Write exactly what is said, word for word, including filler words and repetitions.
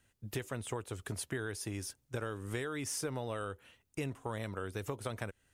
different sorts of conspiracies that are very similar in parameters. They focus on kind of